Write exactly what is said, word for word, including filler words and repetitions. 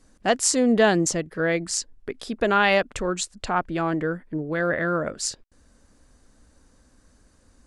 "That's soon done," said Griggs, "but keep an eye up towards the top yonder, and wear arrows."